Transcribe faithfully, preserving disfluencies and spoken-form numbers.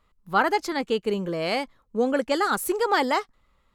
வரதட்சண கேக்குறீங்களே, உங்களுக்கு எல்லாம் அசிங்கமா இல்ல?